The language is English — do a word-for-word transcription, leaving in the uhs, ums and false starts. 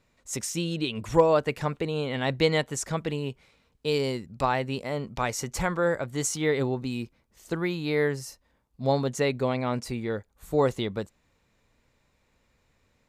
succeed and grow at the company. And I've been at this company it, by the end, by September of this year, it will be three years, one would say, going on to your fourth year. But